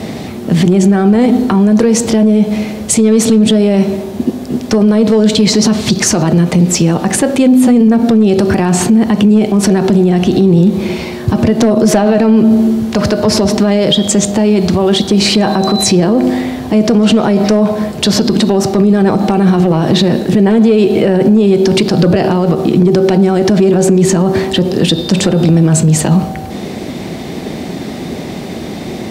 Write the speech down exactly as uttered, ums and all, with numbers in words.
v neznáme, ale na druhej strane si nemyslím, že je to najdôležitejšie sa fixovať na ten cieľ. Ak sa ten cieľ naplní, je to krásne, ak nie, on sa naplní nejaký iný. A preto záverom tohto posolstva je, že cesta je dôležitejšia ako cieľ. A je to možno aj to, čo sa tu čo bolo spomínané od pána Havla, že, že nádej nie je to, či to dobre alebo nedopadne, ale je to viera v zmysel, že, že to, čo robíme, má zmysel.